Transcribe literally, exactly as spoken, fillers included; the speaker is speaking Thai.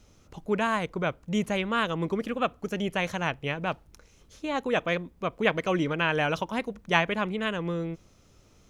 พอกูได้กูแบบดีใจมากอะมึงกูไม่คิดว่าแบบกูจะดีใจขนาดเนี้ยแบบเฮียกูอยากไปแบบกูอยากไปเกาหลีมานานแล้วแล้วเขาก็ให้กูย้ายไปทำที่นั่นอะมึง